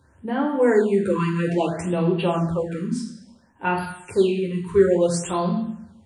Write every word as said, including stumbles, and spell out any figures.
Now where are you going, I'd like to know, John Perkins, asked Clee in a querulous tone.